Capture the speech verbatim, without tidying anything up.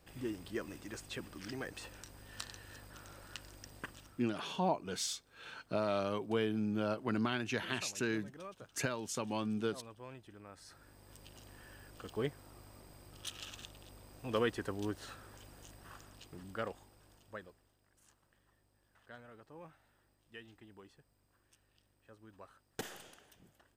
Дяденьке явно интересно, чем мы тут занимаемся. You know, heartless uh, when uh, when a manager has to tell someone that. Наполнитель у нас какой? Ну давайте это будет горох. Байдал. Камера готова. Дяденька, не бойся. Сейчас будет бах.